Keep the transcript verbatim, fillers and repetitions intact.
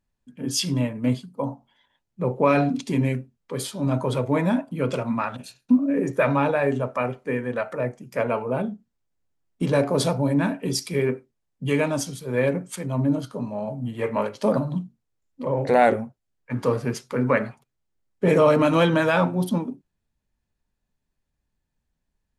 el cine en México, lo cual tiene pues una cosa buena y otra mala. Esta mala es la parte de la práctica laboral y la cosa buena es que llegan a suceder fenómenos como Guillermo del Toro, ¿no? O, Claro. entonces, pues bueno. Pero Emanuel, me da gusto